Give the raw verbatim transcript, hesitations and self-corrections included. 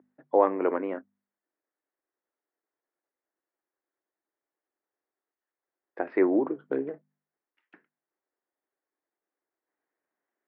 o anglomanía. ¿Estás seguro, oiga?